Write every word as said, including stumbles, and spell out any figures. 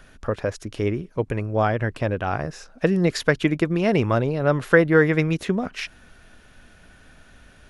protested Katie, opening wide her candid eyes. I didn't expect you to give me any money, and I'm afraid you're giving me too much.